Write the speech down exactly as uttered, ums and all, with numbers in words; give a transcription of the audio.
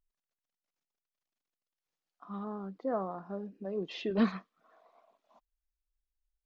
啊，这样啊，还蛮有趣的。